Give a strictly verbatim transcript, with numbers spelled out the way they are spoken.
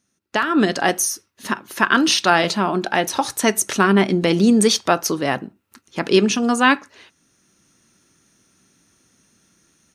damit als Ver- Veranstalter und als Hochzeitsplaner in Berlin sichtbar zu werden. Ich habe eben schon gesagt,